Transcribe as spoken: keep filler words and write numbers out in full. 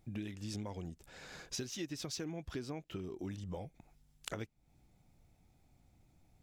de l'église maronite. Celle-ci est essentiellement présente au Liban, avec